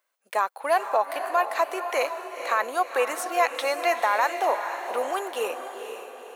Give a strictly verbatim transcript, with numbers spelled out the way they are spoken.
ᱜᱟᱹᱠᱷᱩᱲᱟᱱ ᱯᱚᱠᱮᱴᱢᱟᱨ ᱠᱷᱟᱹᱛᱤᱨ ᱛᱮ ᱛᱷᱟᱱᱤᱭᱚ ᱯᱮᱨᱤᱥ ᱨᱮᱭᱟᱜ ᱴᱨᱮᱱ ᱨᱮ ᱫᱟᱬᱟᱱ ᱫᱚ ᱨᱩᱢᱩᱧ ᱜᱮ ᱾